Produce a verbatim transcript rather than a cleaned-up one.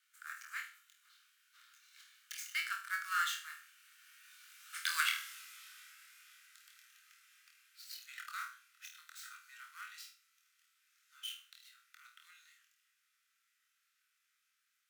и стеком проглаживаем вдоль стебелька, чтобы сформировались наши вот эти вот продольные